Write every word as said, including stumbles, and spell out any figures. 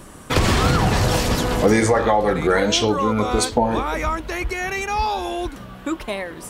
Are these like all their grandchildren at this point? Why aren't they getting old? Who cares?